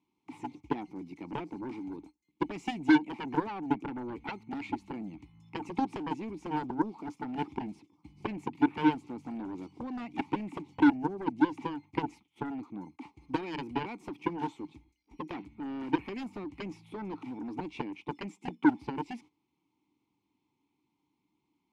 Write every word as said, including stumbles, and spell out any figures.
двадцать пятого декабря того же года. И по сей день это главный правовой акт в нашей стране. Конституция базируется на двух основных принципах. Принцип верховенства основного закона и принцип прямого действия конституционных норм. Давай разбираться, в чем же суть. Итак, верховенство конституционных норм означает, что Конституция Российской